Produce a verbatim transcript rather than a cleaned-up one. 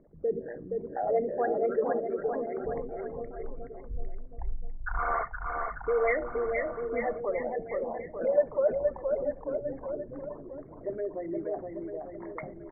At any point, at any point, at any point, at any point. Beware, beware, beware the portal, the portal, the portal, the portal, the portal, the portal, the portal.